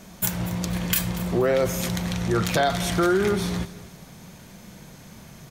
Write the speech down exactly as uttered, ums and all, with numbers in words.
with your cap screws.